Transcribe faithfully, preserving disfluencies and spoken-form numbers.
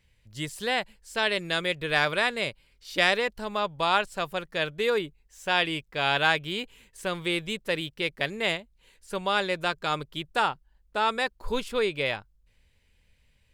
जिसलै साढ़े नमें ड्राइवरै ने शैह्‌रै थमां बाह्‌र सफर करदे होई साढ़ी कारा गी संवेदी तरीके कन्नै सम्हालने दा कम्म कीता तां में खुश होई गेआ।